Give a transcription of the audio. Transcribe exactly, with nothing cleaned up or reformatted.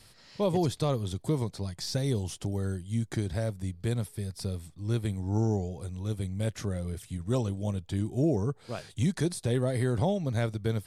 Well, I've it's, always thought it was equivalent to like sales, to where you could have the benefits of living rural and living metro if you really wanted to, or right. you could stay right here at home and have the benefits